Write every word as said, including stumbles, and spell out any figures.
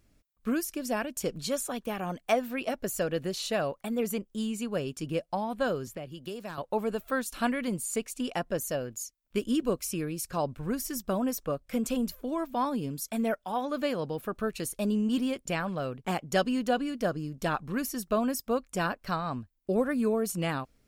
Bruce gives out a tip just like that on every episode of this show, and there's an easy way to get all those that he gave out over the first one hundred sixty episodes. The ebook series called Bruce's Bonus Book contains four volumes, and they're all available for purchase and immediate download at w w w dot bruces bonus book dot com. Order yours now.